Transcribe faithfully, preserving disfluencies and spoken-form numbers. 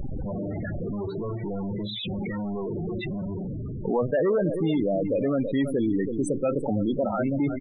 وتقريبا في تقريبا في في الكيسه بتاعت الكمبيوتر عندي